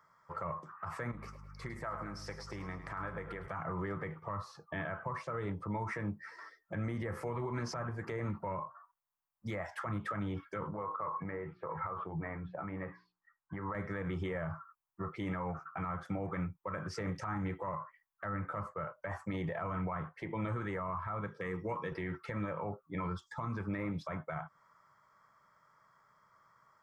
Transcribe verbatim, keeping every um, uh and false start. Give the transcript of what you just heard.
Cup. I think two thousand sixteen in Canada gave that a real big push, uh, push sorry, in promotion and media for the women's side of the game. But yeah, twenty twenty, the World Cup made sort of household names. I mean, it's you regularly hear Rapinoe and Alex Morgan, but at the same time, you've got Erin Cuthbert, Beth Mead, Ellen White. People know who they are, how they play, what they do. Kim Little, you know, there's tons of names like that.